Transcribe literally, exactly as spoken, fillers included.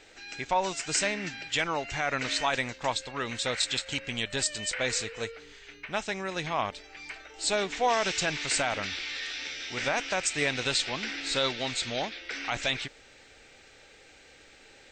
He follows the same general pattern of sliding across the room, so it's just keeping your distance, basically. Nothing really hard. So, four out of ten for Saturn. With that, that's the end of this one. So, once more, I thank you.